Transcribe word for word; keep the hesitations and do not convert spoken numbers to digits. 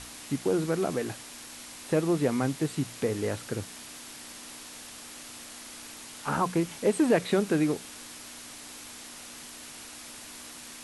Si puedes ver la vela. Cerdos, diamantes y peleas, creo. Ah, ok. Ese es de acción, te digo.